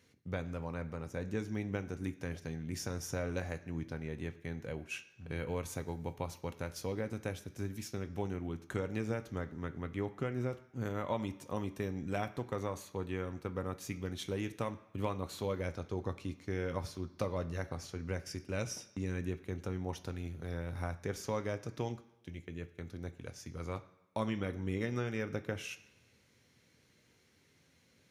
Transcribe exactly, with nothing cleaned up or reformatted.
benne van ebben az egyezményben, tehát Liechtenstein licenszel lehet nyújtani egyébként é u-s országokba paszportált szolgáltatást, tehát ez egy viszonylag bonyolult környezet, meg, meg, meg jogkörnyezet. Amit, amit én látok, az az, hogy amit ebben a cikkben is leírtam, hogy vannak szolgáltatók, akik abszolút tagadják azt, hogy Brexit lesz. Ilyen egyébként, ami mostani háttérszolgáltatónk. Tűnik egyébként, hogy neki lesz igaza. Ami meg még egy nagyon érdekes